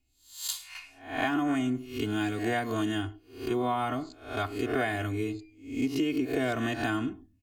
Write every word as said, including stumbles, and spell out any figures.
Eno weng kingalogi agonya ki woro dok kitwerogi gitye ki kero me tam